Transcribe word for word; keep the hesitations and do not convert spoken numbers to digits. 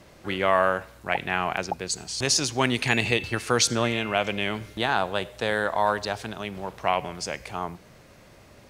we are right now as a business. This is when you kind of hit your first million in revenue. Yeah, like there are definitely more problems that come.